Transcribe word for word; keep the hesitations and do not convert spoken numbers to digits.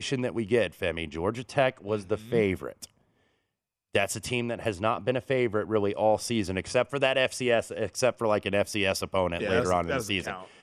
that we get, Femi, Georgia Tech was the favorite. That's a team that has not been a favorite really all season, except for that F C S, except for like an F C S opponent yeah, later on in the season. Count.